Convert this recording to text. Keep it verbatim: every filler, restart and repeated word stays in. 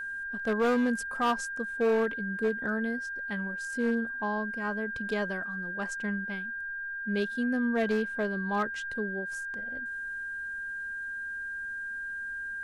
But the Romans crossed the ford in good earnest, and were soon all gathered together on the western bank, making them ready for the march to Wulfstead.